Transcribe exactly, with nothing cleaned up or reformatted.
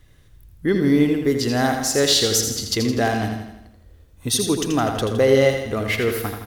Wimiri no bɛgyina Seychelles nkyekyɛmu dan no. Nsu botum atɔ bɛyɛ dɔnhwerefa.